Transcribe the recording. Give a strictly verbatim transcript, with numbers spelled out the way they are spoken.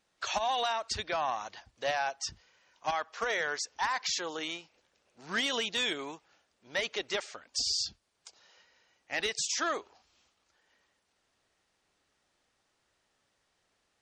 call out to God that our prayers actually really do make a difference. And it's true.